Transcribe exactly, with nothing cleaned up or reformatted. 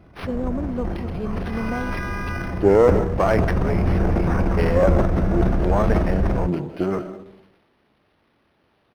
Thurman looked at him in amazement. Dirt bike racer in the air with one hand on the dirt.